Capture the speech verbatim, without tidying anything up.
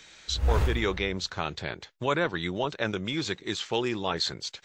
or video games content, whatever you want, and the music is fully licensed.